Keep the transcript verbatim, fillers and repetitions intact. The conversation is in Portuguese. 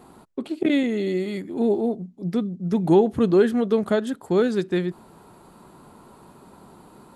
O que que. O, o- do, do gol pro dois mudou um bocado de coisa. Teve